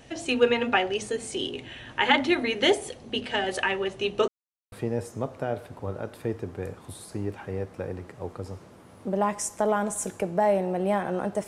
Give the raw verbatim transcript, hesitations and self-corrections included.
See Women by Lisa C. I had to read this because I was the book. في ناس ما بتعرفك وهالقد فايتة بخصوصية حياة لإلك أو كذا. بالعكس طلع نص الكباية المليان إنه أنت